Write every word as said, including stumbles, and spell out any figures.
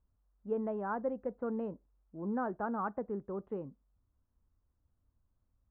என்னை ஆதரிக்கச் சொன்னேன். உன்னால் தான் ஆட்டத்தில் தோற்றேன்.